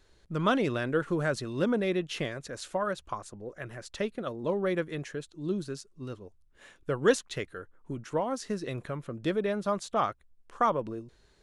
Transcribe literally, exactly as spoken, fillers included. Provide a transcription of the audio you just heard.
The moneylender who has eliminated chance as far as possible and has taken a low rate of interest loses little. The risk-taker who draws his income from dividends on stock probably